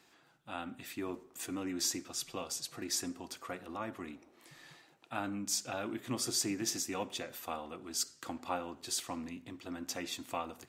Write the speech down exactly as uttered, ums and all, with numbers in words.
Um, if you're familiar with C plus plus, it's pretty simple to create a library. And uh, we can also see this is the object file that was compiled just from the implementation file of the